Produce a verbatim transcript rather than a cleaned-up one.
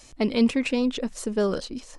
an interchange of civilities.